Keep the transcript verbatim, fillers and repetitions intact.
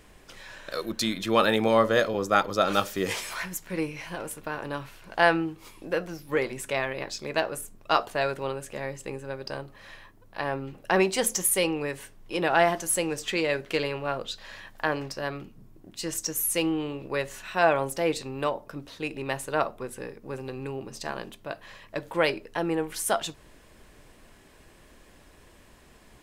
Uh, do, you, do you want any more of it, or was that was that enough for you? That was pretty. That was about enough. Um, that was really scary, actually. That was up there with one of the scariest things I've ever done. Um, I mean, just to sing with, you know, I had to sing this trio with Gillian Welch, and um, just to sing with her on stage and not completely mess it up was a was an enormous challenge. But a great, I mean, a, such a